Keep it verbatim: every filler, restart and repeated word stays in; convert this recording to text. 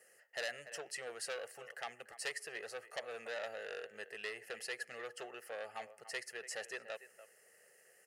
halvanden, to timer, vi sad og fulgte kampene på tekst-tv, og så kom der den der øh, med delay, fem seks minutter tog det for ham på tekst-tv at taste ind der.